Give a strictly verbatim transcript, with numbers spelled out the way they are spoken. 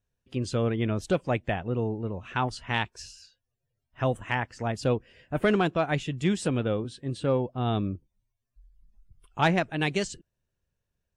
baking soda, you know, stuff like that, little little house hacks, health hacks. Like so, a friend of mine thought I should do some of those, and so um, I have, and I guess